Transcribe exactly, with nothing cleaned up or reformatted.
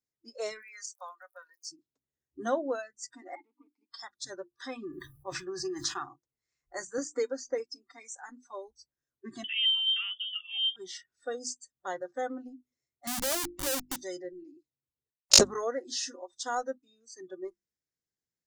the area's vulnerability. No words can adequately capture the pain of losing a child. As this devastating case unfolds, we can anguish faced by the family and then pray to Jayden Lee. The broader issue of child abuse and domestic